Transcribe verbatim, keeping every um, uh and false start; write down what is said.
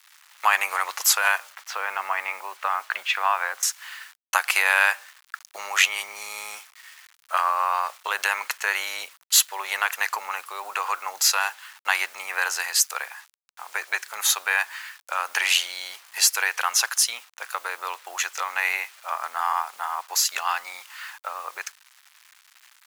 miningu, nebo to, co je, co je na miningu ta klíčová věc, tak je umožnění uh, lidem, který spolu jinak nekomunikují, dohodnout se na jedné verzi historie. Bitcoin v sobě drží historii transakcí, tak aby byl použitelný na, na posílání bit,